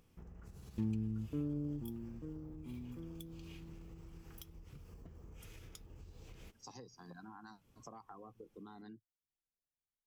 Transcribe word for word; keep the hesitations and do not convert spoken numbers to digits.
صحيح صحيح انا انا صراحه اوافق تماما.